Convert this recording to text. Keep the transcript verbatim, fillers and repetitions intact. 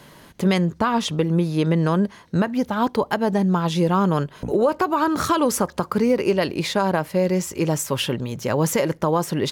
ثمانية عشر بالمية منهم ما بيتعاطوا أبدا مع جيرانهم. وطبعا خلص التقرير إلى الإشارة فارس إلى السوشيال ميديا، وسائل التواصل